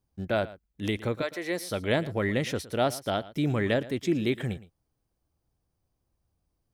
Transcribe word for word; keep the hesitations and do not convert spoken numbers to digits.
म्हणटात, लेखकाचें जें सगळ्यांत व्हडलें शस्त्र आसता ती म्हणल्यार तेची लेखणी.